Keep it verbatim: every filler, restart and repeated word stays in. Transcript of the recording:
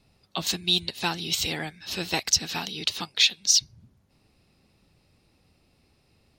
of the mean value theorem for vector-valued functions.